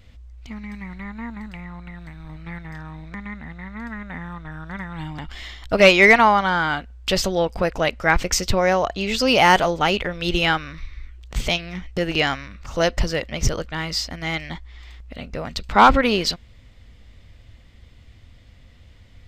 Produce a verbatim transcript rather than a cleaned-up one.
Okay, you're gonna wanna just a little quick like graphics tutorial. Usually add a light or medium thing to the um clip because it makes it look nice. And then I'm gonna go into properties.